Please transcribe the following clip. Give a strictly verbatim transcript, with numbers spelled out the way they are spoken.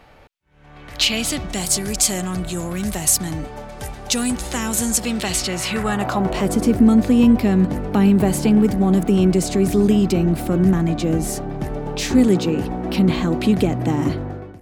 Chase a better return on your investment. Join thousands of investors who earn a competitive monthly income by investing with one of the industry's leading fund managers. Trilogy can help you get there.